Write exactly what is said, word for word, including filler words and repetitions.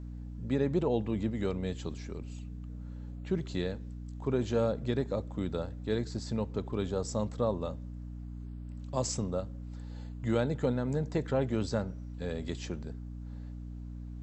birebir olduğu gibi görmeye çalışıyoruz. Türkiye, kuracağı gerek Akkuyu'da, gerekse Sinop'ta kuracağı santralla aslında güvenlik önlemlerini tekrar gözden geçirdi.